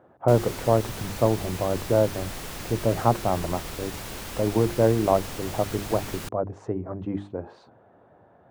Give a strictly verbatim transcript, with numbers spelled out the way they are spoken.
Herbert tried to console him by observing that if they had found the masters, they would very likely have been wetted by the sea and useless.